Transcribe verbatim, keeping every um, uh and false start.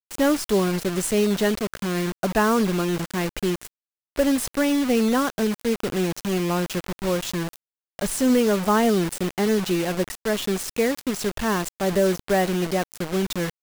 Snowstorms of the same gentle kind abound among the high peaks, but in spring they not unfrequently attain larger proportions, assuming a violence and energy of expression scarcely surpassed by those bred in the depths of winter.